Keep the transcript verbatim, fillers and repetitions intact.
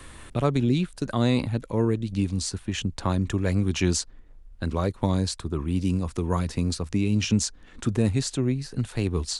But I believed that I had already given sufficient time to languages, and likewise to the reading of the writings of the ancients, to their histories and fables.